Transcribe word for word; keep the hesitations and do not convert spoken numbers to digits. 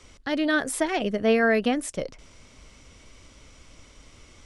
I do not say that they are against it.